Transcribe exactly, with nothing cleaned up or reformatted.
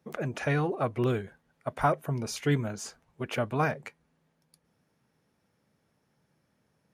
The rump and tail are blue, apart from the streamers, which are black.